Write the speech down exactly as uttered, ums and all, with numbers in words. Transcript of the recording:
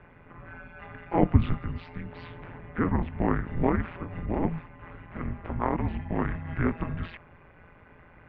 Opposite instincts. Eros by life and love, and Thanatos by death and destruction.